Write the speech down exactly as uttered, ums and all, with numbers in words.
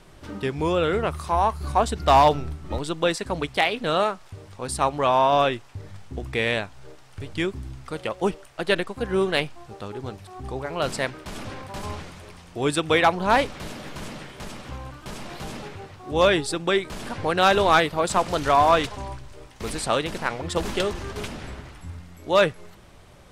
Trời mưa là rất là khó khó sinh tồn. Bọn zombie sẽ không bị cháy nữa. Thôi xong rồi. Ok, phía trước có chỗ. Ui, ở trên đây có cái rương này. Từ từ để mình cố gắng lên xem. Ui, zombie đông thế. Ui, zombie khắp mọi nơi luôn rồi. Thôi xong mình rồi. Mình sẽ xử những cái thằng bắn súng trước. Ui,